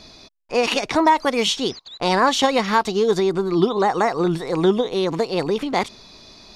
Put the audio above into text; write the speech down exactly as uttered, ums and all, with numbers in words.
Uh, come back with your sheep, and I'll show you how to use a leafy veg.